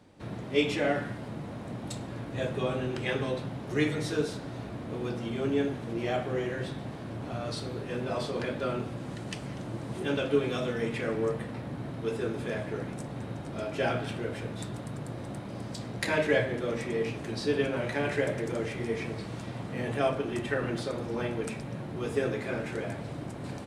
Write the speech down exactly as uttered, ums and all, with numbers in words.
H R have gone and handled grievances with the union and the operators, uh, so, and also have done, end up doing other H R work within the factory, uh, job descriptions. Contract negotiation, can sit in on contract negotiations and help and determine some of the language within the contract.